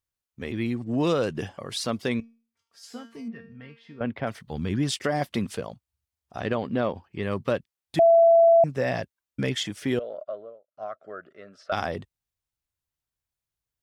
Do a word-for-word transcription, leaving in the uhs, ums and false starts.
maybe wood or something, something that makes you uncomfortable. Maybe it's drafting film. I don't know, you know, but do that makes you feel a little awkward inside.